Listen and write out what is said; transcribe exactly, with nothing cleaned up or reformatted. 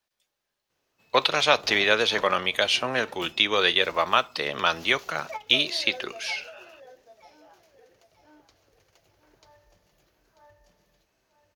Otras actividades económicas son el cultivo de yerba mate, mandioca y citrus.